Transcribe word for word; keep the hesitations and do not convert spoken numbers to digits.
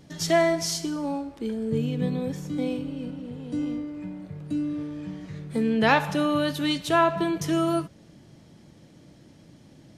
Chance you won't be leaving with me. And afterwards we drop into a